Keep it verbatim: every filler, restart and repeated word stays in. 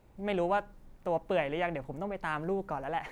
ไม่รู้ว่าตัวเปื่อยหรือยังเดี๋ยวผมต้องไปตามลูกก่อนแล้วแหละ